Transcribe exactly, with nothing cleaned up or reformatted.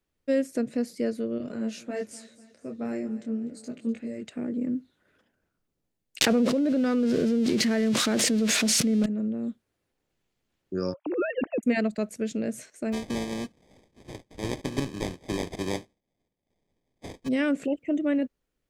willst, dann fährst du ja so an der Schweiz vorbei und dann ist da drunter ja Italien. Aber im Grunde genommen sind Italien und Kroatien so fast nebeneinander. Ja. Was mehr noch dazwischen ist, sagen wir mal. Ja, und vielleicht könnte man jetzt